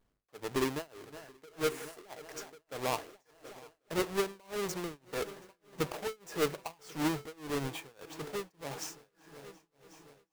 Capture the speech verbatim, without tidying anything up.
Probably no, but reflect the light. And it reminds me that the point of us rebuilding church, the point of us